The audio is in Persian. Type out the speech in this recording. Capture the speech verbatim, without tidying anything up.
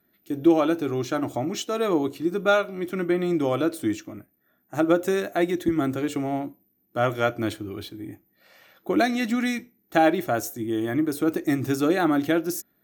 که دو حالت روشن و خاموش داره و با کلید برق میتونه بین این دو حالت سوئیچ کنه. البته اگه توی منطقه شما برق قطع نشده باشه دیگه. کلا یه جوری تعریف هست دیگه، یعنی به صورت انتزاعی عملکرد